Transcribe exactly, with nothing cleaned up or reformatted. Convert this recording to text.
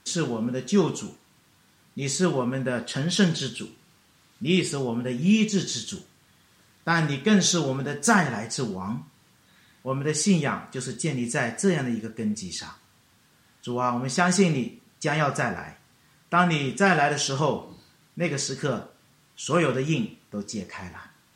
是我们的救主，你是我们的成圣之主，你也是我们的医治之主，但你更是我们的再来之王。我们的信仰就是建立在这样的一个根基上。主啊，我们相信你将要再来，当你再来的时候，那个时刻所有的印都揭开了。